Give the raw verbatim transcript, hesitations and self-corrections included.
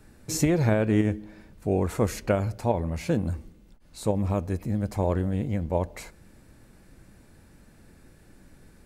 Vi ser här i vår första talmaskin som hade ett inventarium enbart